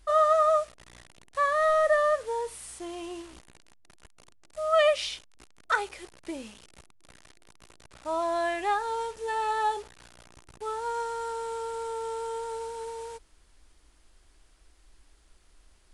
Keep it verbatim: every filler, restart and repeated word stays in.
all out of the sea. Wish I could be part of that world.